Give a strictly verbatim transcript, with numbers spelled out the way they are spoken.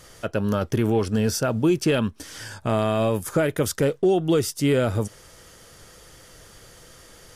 На тревожные события в Харьковской области.